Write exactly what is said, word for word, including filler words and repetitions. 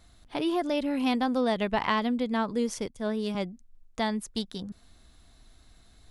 Hetty had laid her hand on the letter, but Adam did not loose it till he had done speaking.